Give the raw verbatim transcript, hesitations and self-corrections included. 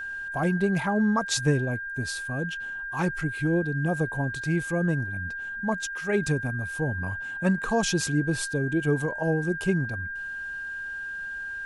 Finding how much they liked this fudge, I procured another quantity from England, much greater than the former, and cautiously bestowed it over all the kingdom.